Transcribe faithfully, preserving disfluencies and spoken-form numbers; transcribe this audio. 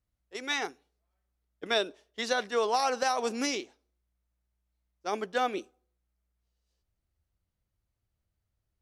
Amen. Amen. He's had to do a lot of that with me. I'm a dummy.